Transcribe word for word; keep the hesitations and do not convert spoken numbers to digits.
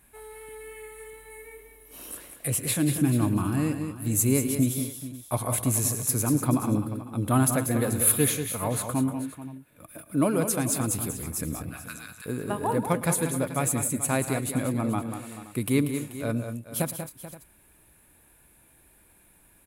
Es ist schon nicht mehr normal, wie sehr ich mich auch auf dieses Zusammenkommen am, am Donnerstag, wenn wir also frisch rauskommen, null Uhr zweiundzwanzig übrigens im Mann. Warum? Der Podcast wird, ich weiß nicht, ist die Zeit, die habe ich mir irgendwann mal gegeben. Ähm, ich habe